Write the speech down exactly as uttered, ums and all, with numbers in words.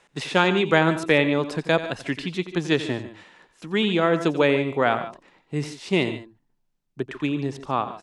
The shiny brown spaniel took up a strategic position, three yards away and growled, his chin between his paws.